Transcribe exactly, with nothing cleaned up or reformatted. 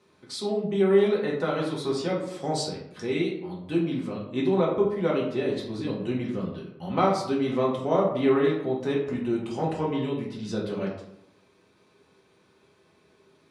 XonBeReal est un réseau social français créé en deux mille vingt et dont la popularité a explosé en deux mille vingt-deux. En mars deux mille vingt-trois, BeReal comptait plus de trente-trois millions d'utilisateurs actifs.